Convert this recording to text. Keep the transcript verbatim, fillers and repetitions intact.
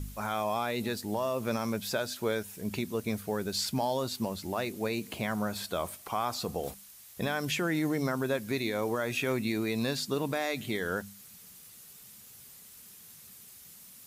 how I just love and I'm obsessed with and keep looking for the smallest, most lightweight camera stuff possible. And I'm sure you remember that video where I showed you in this little bag here